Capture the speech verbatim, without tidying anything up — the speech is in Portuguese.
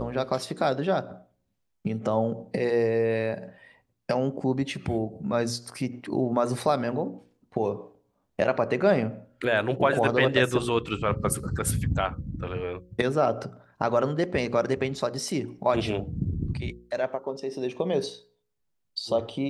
estão já classificados já. Então, é, é um clube, tipo, mas que o, mas o Flamengo, pô, era pra ter ganho. É, não O pode Córdoba tá depender se... dos outros para classificar, tá ligado? Exato. Agora não depende, agora depende só de si. Ótimo. Uhum. Porque era pra acontecer isso desde o começo. Só que